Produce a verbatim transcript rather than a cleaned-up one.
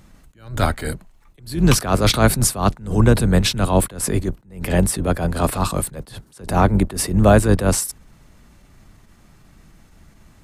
Björn Dake. Im Süden des Gazastreifens warten hunderte Menschen darauf, dass Ägypten den Grenzübergang Rafah öffnet. Seit Tagen gibt es Hinweise, dass